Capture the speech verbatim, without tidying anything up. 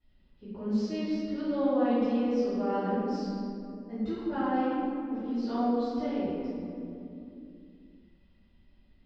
He conceived too low ideas of others, and too high of his own state.